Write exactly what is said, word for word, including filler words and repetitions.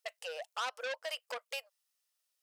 ಆ ಬ್ರೋಕರಿಗೆ ಕೊಟ್ಟಿದ್ದ